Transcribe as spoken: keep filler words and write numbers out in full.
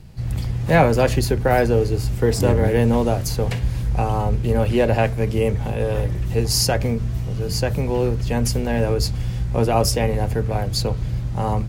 Yeah, I was actually surprised that was his first ever. I didn't know that. So, um, you know, he had a heck of a game. Uh, his second was his second goal with Jensen there. That was that was an outstanding effort by him. So, um,